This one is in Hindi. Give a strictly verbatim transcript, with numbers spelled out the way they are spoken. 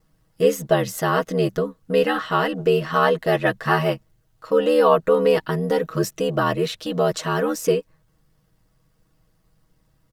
इस बरसात ने तो मेरा हाल बेहाल कर रखा है, खुले ऑटो में अंदर घुसती बारिश की बौछारों से।